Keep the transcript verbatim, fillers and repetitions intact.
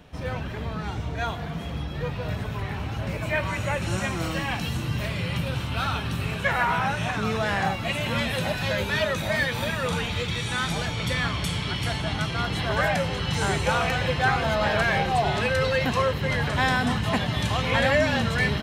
Come around. Now, come around. It's every guy's that. Hey, it just stopped. You, uh, and it, it, as a matter of fact, literally, it did not let me down. I cut that. I'm not correct. Uh, literally, we're figured out. Um, I don't mean to.